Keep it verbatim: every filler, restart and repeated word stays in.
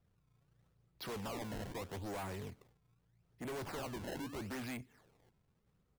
to remind myself of who I am. You know what, I've been super busy